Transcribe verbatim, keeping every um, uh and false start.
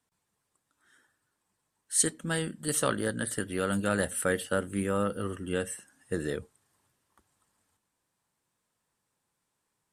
Sut mae detholiad naturiol yn cael effaith ar fiorywiaeth heddiw?